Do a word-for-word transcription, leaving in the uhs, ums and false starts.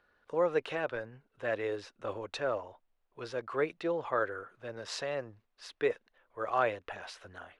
floor of the cabin, that is, the hotel, was a great deal harder than the sand spit where I had passed the night.